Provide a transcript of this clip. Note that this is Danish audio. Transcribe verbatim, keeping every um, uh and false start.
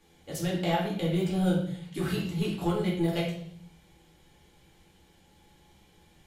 Altså, hvem er vi af virkeligheden? Jo helt, helt grundlæggende rigtigt.